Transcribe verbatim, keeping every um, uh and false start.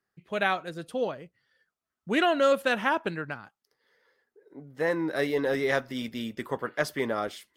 put out as a toy. We don't know if that happened or not. Then uh, you know you have the the the corporate espionage